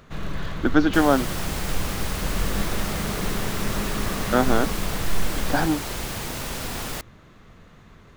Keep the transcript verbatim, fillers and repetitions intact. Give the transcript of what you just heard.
Depois eu te mando. Aham. Uhum. Tá.